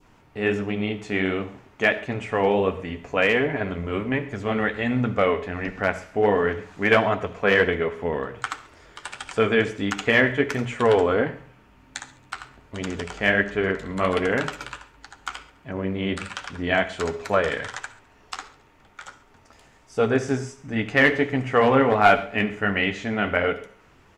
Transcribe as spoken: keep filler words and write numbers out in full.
is we need to get control of the player and the movement, because when we're in the boat and we press forward, we don't want the player to go forward. So there's the character controller, we need a character motor, and we need the actual player. So this is the character controller will have information about